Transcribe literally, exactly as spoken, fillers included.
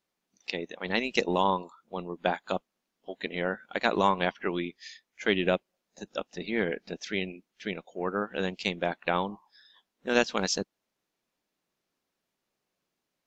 Okay, I mean, I didn't get long when we're back up poking here. I got long after we traded up to, up to here to three and three and a quarter, and then came back down. You know, that's when I said,